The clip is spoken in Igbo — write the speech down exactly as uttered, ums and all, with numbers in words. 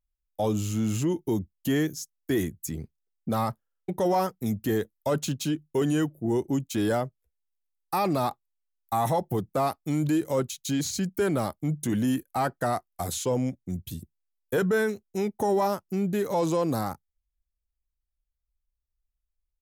ọzụzụ oke steeti na nkọwa nke ọchịchị onye kwuo uche ya. A na-ahọpụta ndị ọchịchị site na ntuli aka asọmpi, ebe nkọwa ndị ọzọ na